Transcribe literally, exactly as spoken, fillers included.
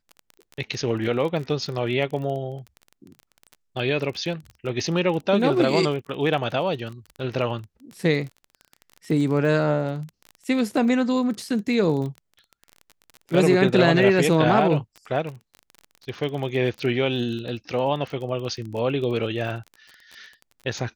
es que se volvió loca, entonces no había como... No había otra opción. Lo que sí me hubiera gustado es no, que el dragón porque... hubiera matado a Jon, el dragón. Sí. Sí, por... Uh... Sí, pues también no tuvo mucho sentido. Claro, básicamente la Daenerys era su mamá. Claro, claro. Sí, fue como que destruyó el, el trono, fue como algo simbólico, pero ya esas